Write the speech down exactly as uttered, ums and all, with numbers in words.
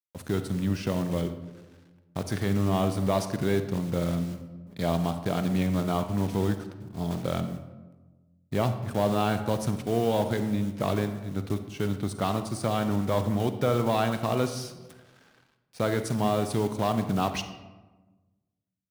aufgehört zum News schauen, weil hat sich eh nur alles um das gedreht und ähm, ja, macht ja einem irgendwann auch nur verrückt. Und ähm, ja, ich war dann eigentlich trotzdem froh, auch eben in Italien, in der schönen Toskana zu sein, und auch im Hotel war eigentlich alles, sage ich jetzt mal so klar mit den Abständen.